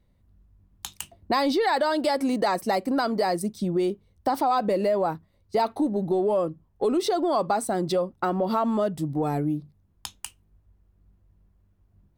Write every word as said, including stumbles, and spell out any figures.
Nigeria don get leaders like Nnamdi Azikiwe, Tafawa Balewa, Yakubu Gowon, Olusegun Obasanjo and Muhammadu Buhari.